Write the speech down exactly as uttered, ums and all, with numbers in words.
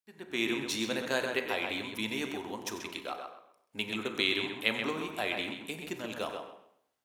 ന്റെ പേരും ജീവനക്കാരന്റെ ഐഡിയും വിനയപൂർവ്വം ചോദിക്കുക. നിങ്ങളുടെ പേരും എംപ്ലോയി ഐഡിയും എനിക്ക് നൽകാമോ?